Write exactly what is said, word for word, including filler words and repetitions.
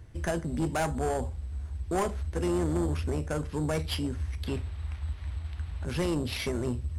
как бибобо, острые и нужные, как зубочистки. Женщины